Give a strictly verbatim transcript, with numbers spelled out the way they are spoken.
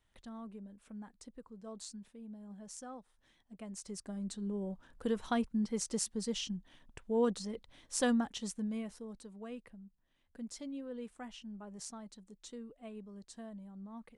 argument from that typical Dodgson female herself against his going to law could have heightened his disposition towards it so much as the mere thought of Wakem, continually freshened by the sight of the too able attorney on market